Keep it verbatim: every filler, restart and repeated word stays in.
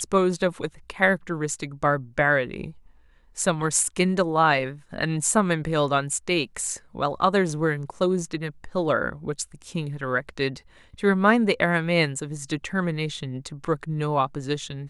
disposed of with characteristic barbarity. Some were skinned alive, and some impaled on stakes, while others were enclosed in a pillar which the king had erected to remind the Aramaeans of his determination to brook no opposition.